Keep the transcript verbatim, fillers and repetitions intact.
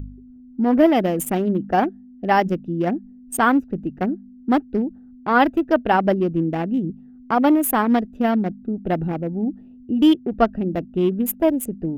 ಮೊಘಲರ ಸೈನಿಕ, ರಾಜಕೀಯ, ಸಾಂಸ್ಕೃತಿಕ ಮತ್ತು ಆರ್ಥಿಕ ಪ್ರಾಬಲ್ಯದಿಂದಾಗಿ ಅವನ ಸಾಮರ್ಥ್ಯ ಮತ್ತು ಪ್ರಭಾವವು ಇಡೀ ಉಪಖಂಡಕ್ಕೆ ವಿಸ್ತರಿಸಿತು.